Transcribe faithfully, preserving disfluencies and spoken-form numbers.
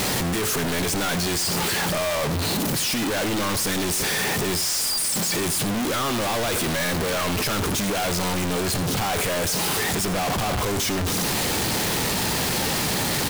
different, man. It's not just uh, street rap, you know what I'm saying? It's, it's, it's, I don't know, I like it, man, but I'm trying to put you guys on, you know, this podcast is about pop culture.